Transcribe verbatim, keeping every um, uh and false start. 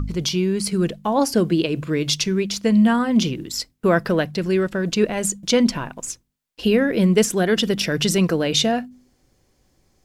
to the Jews who would also be a bridge to reach the non-Jews, who are collectively referred to as Gentiles. Here in this letter to the churches in Galatia,